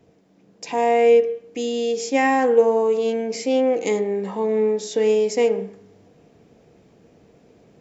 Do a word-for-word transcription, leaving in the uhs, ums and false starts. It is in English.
Cai Bixia Low Ing Sing and Hon Sui Sen